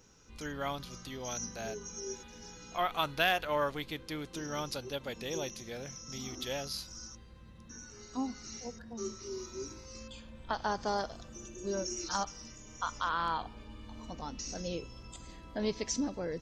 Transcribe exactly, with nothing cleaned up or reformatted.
three rounds with you on that, or on that, or we could do three rounds on Dead by Daylight together. Me, you, Jazz. Oh, okay. I, I thought we were. Uh, uh, uh, hold on. Let me let me fix my words.